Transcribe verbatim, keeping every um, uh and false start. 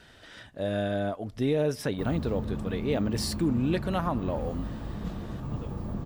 Eh, och det säger han inte rakt ut vad det är, men det skulle kunna handla om